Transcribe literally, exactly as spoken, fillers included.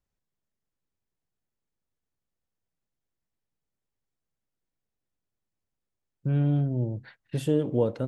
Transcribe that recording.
嗯，其实我的